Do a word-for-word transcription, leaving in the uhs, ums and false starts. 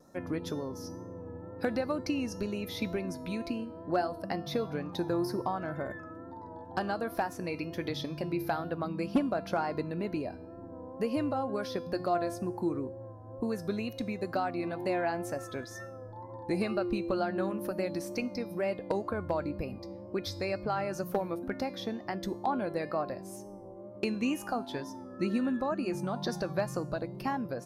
rituals. Her devotees believe she brings beauty, wealth, and children to those who honor her. Another fascinating tradition can be found among the Himba tribe in Namibia. The Himba worship the goddess Mukuru, who is believed to be the guardian of their ancestors. The Himba people are known for their distinctive red ochre body paint, which they apply as a form of protection and to honor their goddess. In these cultures, the human body is not just a vessel but a canvas